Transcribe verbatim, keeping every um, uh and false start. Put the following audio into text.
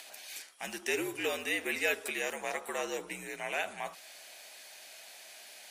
அந்த தெருவுக்குள்ள வந்து வெளியாட்கள் யாரும் வரக்கூடாது அப்படிங்கிறதுனால